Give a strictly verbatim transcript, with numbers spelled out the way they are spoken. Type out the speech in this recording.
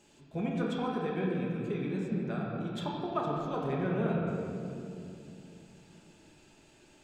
고민정 청와대 대변인이 그렇게 얘기를 했습니다. 이 첩보가 접수가 되면은